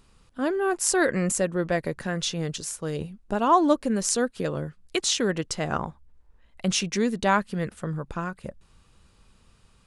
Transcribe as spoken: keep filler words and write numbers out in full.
"I'm not certain," said Rebecca conscientiously, "but I'll look in the circular. It's sure to tell." And she drew the document from her pocket.